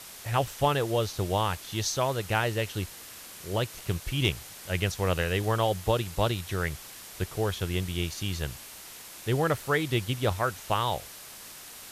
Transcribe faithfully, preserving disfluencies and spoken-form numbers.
how fun it was to watch. You saw that guys actually liked competing against one another. They weren't all buddy-buddy during the course of the N B A season. They weren't afraid to give you a hard foul.